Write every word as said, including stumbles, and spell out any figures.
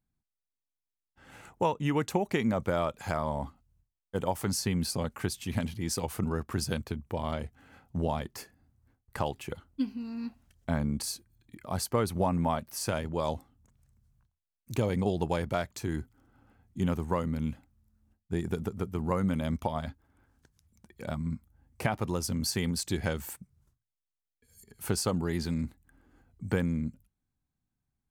Well, you were talking about how it often seems like Christianity is often represented by white culture. Mm-hmm. And I suppose one might say, well, going all the way back to, you know, the Roman, the the, the, the Roman Empire, um, capitalism seems to have, for some reason, been